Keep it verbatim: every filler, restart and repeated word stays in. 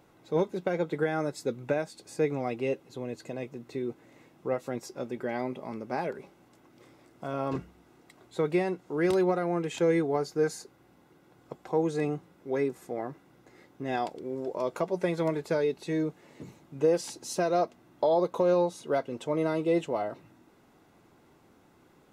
So hook this back up to ground. That's the best signal I get, is when it's connected to reference of the ground on the battery. Um, so again, really what I wanted to show you was this opposing waveform. Now, a couple things I wanted to tell you too. This setup, all the coils wrapped in twenty-nine gauge wire.